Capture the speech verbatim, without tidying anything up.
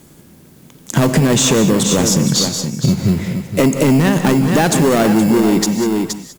How can I share those blessings? Mm-hmm. And and that I, that's where I was really, really